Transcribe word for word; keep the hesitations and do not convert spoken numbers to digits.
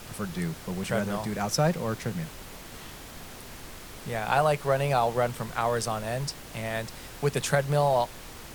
prefer to do, but would you rather do it outside or treadmill? Yeah, I like running. I'll run from hours on end, and with the treadmill,